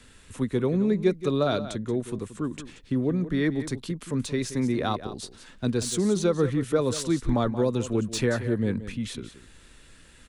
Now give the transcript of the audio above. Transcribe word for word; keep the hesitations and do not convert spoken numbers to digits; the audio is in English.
If we could only get the lad to go for the fruit, he wouldn't be able to keep from tasting the apples, and as soon as ever he fell asleep, my brothers would tear him in pieces.